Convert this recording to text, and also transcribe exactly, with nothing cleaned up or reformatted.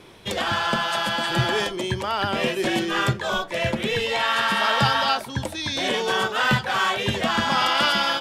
Se ve mi madre, ese manto que brilla, salvando a sus hijos.